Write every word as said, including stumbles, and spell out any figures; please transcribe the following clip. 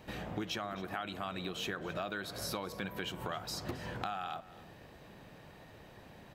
with John, with Howdy Honda. You'll share it with others because it's always beneficial for us. Uh,